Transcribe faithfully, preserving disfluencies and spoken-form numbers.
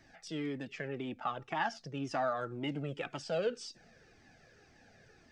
to the Trinity podcast. These are our midweek episodes.